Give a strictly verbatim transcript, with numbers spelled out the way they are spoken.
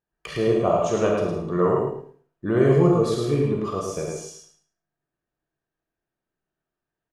Créé par Jonathan Blow, le héros doit sauver une princesse.